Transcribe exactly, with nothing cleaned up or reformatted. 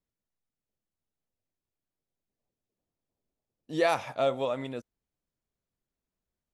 Yeah, uh, well, I mean,